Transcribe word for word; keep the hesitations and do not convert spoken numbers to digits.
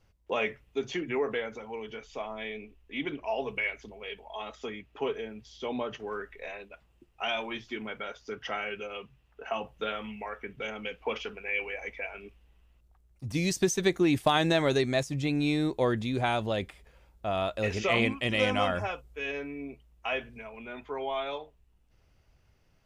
like the two newer bands I've literally just signed, even all the bands on the label, honestly put in so much work, and I always do my best to try to help them, market them, and push them in any way I can. Do you specifically find them? Are they messaging you, or do you have like uh, like an A, an A and R? Some of them have been, I've known them for a while.